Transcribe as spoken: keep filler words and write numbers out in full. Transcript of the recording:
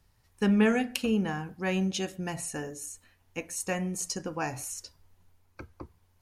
The Mirackina range of mesas extends to the west.